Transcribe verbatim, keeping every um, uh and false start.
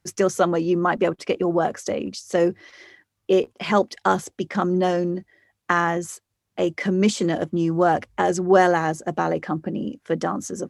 still somewhere you might be able to get your work staged. So it helped us become known as a commissioner of new work, as well as a ballet company for dancers of